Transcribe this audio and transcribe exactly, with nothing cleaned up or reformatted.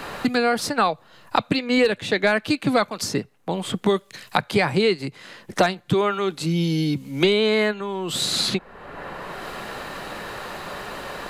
de melhor sinal. A primeira que chegar aqui, o que vai acontecer? Vamos supor que aqui a rede está em torno de menos